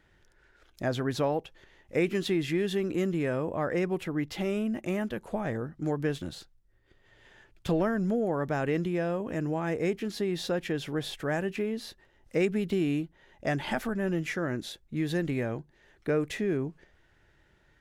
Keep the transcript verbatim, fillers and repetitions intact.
As a result, agencies using Indio are able to retain and acquire more business. To learn more about Indio and why agencies such as Risk Strategies, A B D, and Heffernan Insurance use Indio, go to